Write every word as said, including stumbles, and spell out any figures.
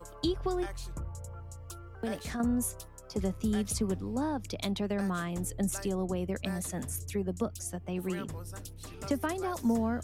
equally when it comes to the thieves who would love to enter their minds and steal away their innocence through the books that they read. To find out more